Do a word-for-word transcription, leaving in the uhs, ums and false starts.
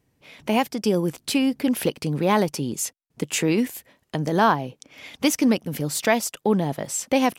They have to deal with two conflicting realities, the truth and the lie. This can make them feel stressed or nervous. They have